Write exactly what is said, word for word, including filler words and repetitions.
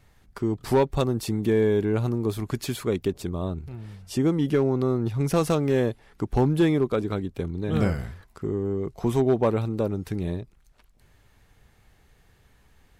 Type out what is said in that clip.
그 부합하는 징계를 하는 것으로 그칠 수가 있겠지만 음. 지금 이 경우는 형사상의 그 범죄행위로까지 가기 때문에 네. 그 고소고발을 한다는 등의